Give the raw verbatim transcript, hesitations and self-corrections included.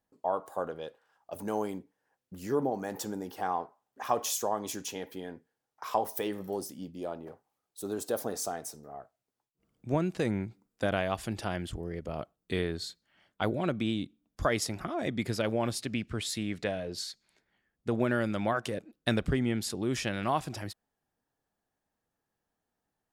art part of it, of knowing your momentum in the account, how strong is your champion, how favorable is the E B on you. So there's definitely a science and an art. One thing that I oftentimes worry about is I want to be pricing high because I want us to be perceived as the winner in the market and the premium solution. And oftentimes